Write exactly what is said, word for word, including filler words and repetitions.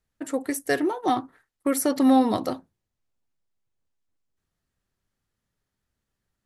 Çok isterim ama fırsatım olmadı.